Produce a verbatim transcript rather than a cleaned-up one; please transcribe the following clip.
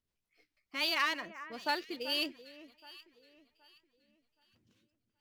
هيا أنس، وصلت لإيه؟